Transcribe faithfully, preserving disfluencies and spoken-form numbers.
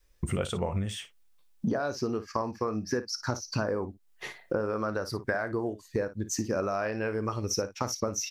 Vielleicht aber auch nicht. Ja, so eine Form von Selbstkasteiung, äh, wenn man da so Berge hochfährt mit sich alleine. Wir machen das seit fast zwanzig